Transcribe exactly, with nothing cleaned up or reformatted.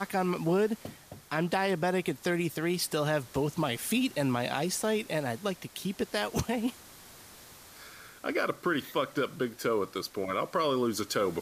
knock on wood, I'm diabetic at thirty-three, still have both my feet and my eyesight, and I'd like to keep it that way. I got a pretty fucked up big toe at this point. I'll probably lose a toe before